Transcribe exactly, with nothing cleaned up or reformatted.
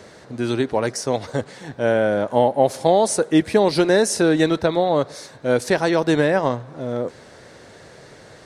Désolé pour l'accent, euh, en, en France. Et puis en jeunesse, il y a notamment euh, Ferrailleurs des mers. Euh,